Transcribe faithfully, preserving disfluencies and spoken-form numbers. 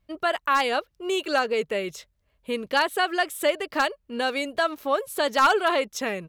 पर आयब नीक लगैत अछि। हिनका सभ लग सदिखन नवीनतम फोन सजाओल रहैत छनि।